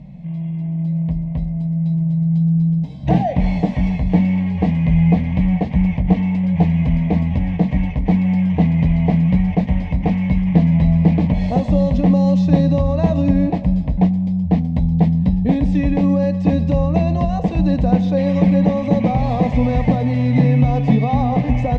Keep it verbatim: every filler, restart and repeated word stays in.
Un soir je marchais dans la rue, une silhouette dans le noir se détachait, revenait dans un bar, son air panique et m'attira.